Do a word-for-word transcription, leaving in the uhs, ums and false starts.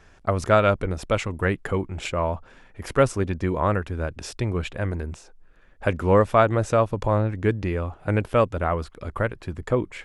I was got up in a special great coat and shawl, expressly to do honor to that distinguished eminence, had glorified myself upon it a good deal, and had felt that I was a credit to the coach.